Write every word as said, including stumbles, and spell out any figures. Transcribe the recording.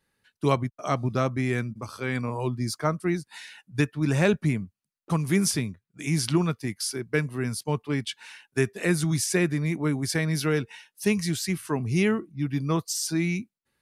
to Abu, Abu Dhabi and Bahrain or all these countries that will help him convincing his lunatics, uh, Ben Gvir and Smotrich, that as we said in we say in Israel, things you see from here, you did not see